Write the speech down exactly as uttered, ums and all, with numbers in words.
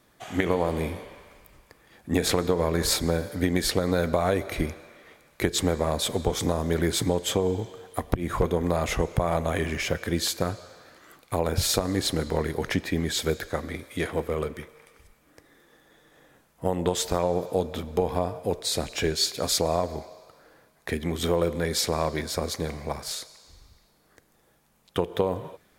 Milovaní, nesledovali sme vymyslené bájky, keď sme vás oboznámili s mocou a príchodom nášho Pána Ježiša Krista, ale sami sme boli očitými svedkami jeho veleby. On dostal od Boha Otca česť a slávu, keď mu z velebnej slávy zaznel hlas. Toto